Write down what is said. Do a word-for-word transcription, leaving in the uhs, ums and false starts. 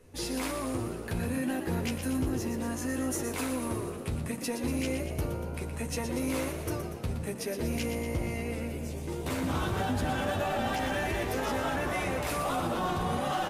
करना कभी तो मुझे नजरों से दूर, किथे चलिए किथे चलिए तो किथे चलिए, जान दिए तो